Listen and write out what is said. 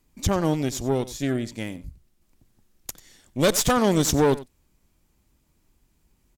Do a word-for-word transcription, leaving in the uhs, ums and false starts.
turn on this World Series game. Let's turn on this World